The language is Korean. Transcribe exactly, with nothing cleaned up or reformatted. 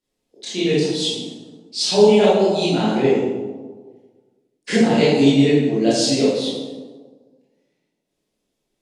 틀을 잡습니다. 사울이라고 이 말을, 그 말의 의미를 몰랐을 리 없습니다.